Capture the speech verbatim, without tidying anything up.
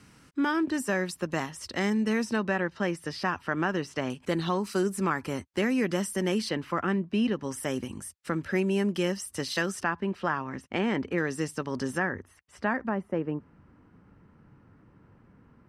Mom deserves the best, and there's no better place to shop for Mother's Day than Whole Foods Market. They're your destination for unbeatable savings, from premium gifts to show-stopping flowers and irresistible desserts. Start by saving